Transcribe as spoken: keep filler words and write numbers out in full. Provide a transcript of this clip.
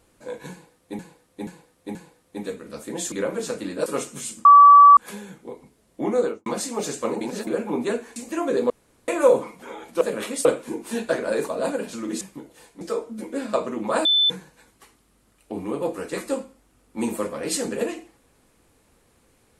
in, in, in, interpretaciones y gran versatilidad. Uno de los máximos exponentes a nivel mundial, síndrome de modelo. Entonces registro. Agradezco palabras, Luis. Abrumar. ¿Un nuevo proyecto? ¿Me informaréis en breve?